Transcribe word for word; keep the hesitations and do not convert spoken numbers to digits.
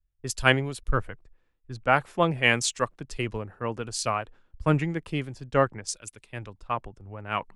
His timing was perfect. His back-flung hand struck the table and hurled it aside, plunging the cave into darkness as the candle toppled and went out.